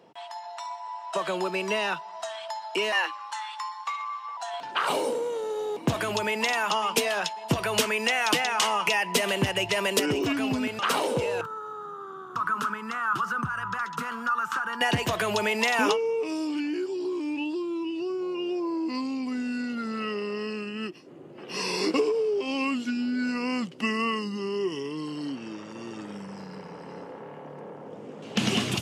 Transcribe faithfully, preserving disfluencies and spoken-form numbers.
Fucking with me now, yeah. Fucking with me now, uh, yeah. Fucking with me now, yeah. Uh, God damn it, now they, damn it, now they fucking with me now, yeah. Fucking with me now. Wasn't about it back then, all of a sudden now they fucking with me now.